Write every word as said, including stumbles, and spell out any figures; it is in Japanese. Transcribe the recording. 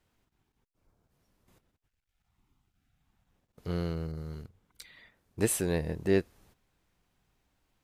うーん。ですね。で、